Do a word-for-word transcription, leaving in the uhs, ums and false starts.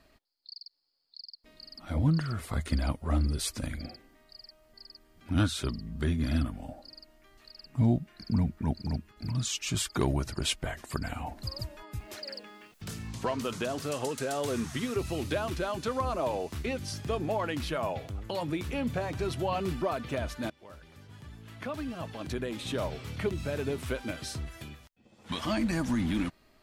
I wonder if I can outrun this thing. That's a big animal. Nope, nope, nope, nope. Let's just go with respect for now. From the Delta Hotel in beautiful downtown Toronto, it's The Morning Show on the Impact as One broadcast network. Coming up on today's show, competitive fitness. Behind every unit.